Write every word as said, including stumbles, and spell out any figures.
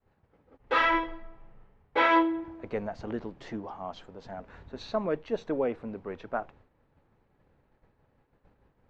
Again, that's a little too harsh for the sound. So somewhere just away from the bridge, about